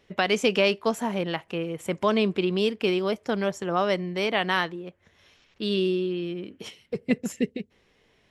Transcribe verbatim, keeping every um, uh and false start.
Parece que hay cosas en las que se pone a imprimir que digo, esto no se lo va a vender a nadie. Y sí.